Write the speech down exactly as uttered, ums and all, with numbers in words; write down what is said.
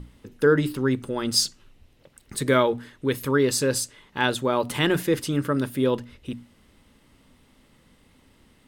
thirty-three points to go with three assists as well. ten of fifteen from the field. He